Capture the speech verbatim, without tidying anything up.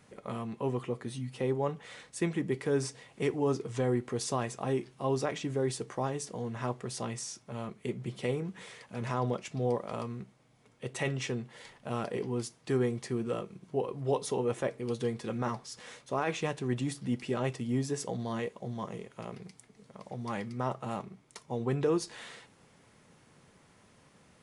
um, Overclockers U K one, simply because it was very precise. I, I was actually very surprised on how precise um, it became and how much more um, attention uh, it was doing to the what, what sort of effect it was doing to the mouse. So I actually had to reduce the D P I to use this on my on my um, on my um, on Windows.